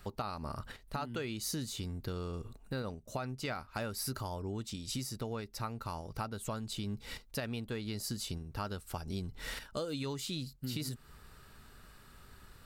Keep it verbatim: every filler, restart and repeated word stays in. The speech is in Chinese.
大嘛，他对于事情的那种框架还有思考逻辑，其实都会参考他的双亲在面对一件事情他的反应。而游戏其实